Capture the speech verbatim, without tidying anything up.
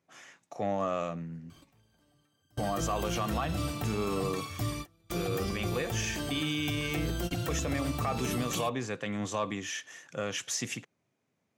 com, a, com as aulas online de, de, do inglês e, e depois também um bocado dos meus hobbies. Eu tenho uns hobbies uh, específicos